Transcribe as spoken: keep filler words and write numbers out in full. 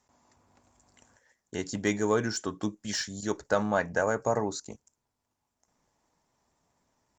Я тебе говорю, что тупишь, ёпта мать, давай по-русски.